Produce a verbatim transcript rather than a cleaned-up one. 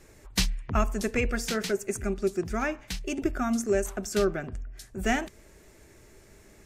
After the paper surface is completely dry, it becomes less absorbent. Then